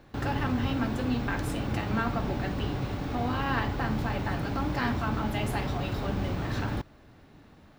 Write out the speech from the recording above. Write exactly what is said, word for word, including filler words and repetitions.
ก็ทำให้มักจะมีปากเสียงกันมากกว่าปกติเพราะว่าต่างฝ่ายต่างก็ต้องการความเอาใจใส่ของอีกคนหนึ่งนะคะ